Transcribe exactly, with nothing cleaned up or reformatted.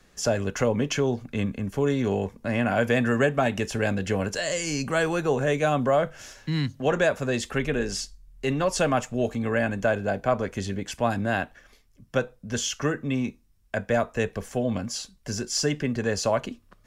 say, Latrell Mitchell in, in footy, or, you know, if Andrew Redmayne gets around the joint, it's, hey, Gray Wiggle, how you going, bro? Mm. What about for these cricketers, and not so much walking around in day-to-day public, because you've explained that, but the scrutiny about their performance, does it seep into their psyche?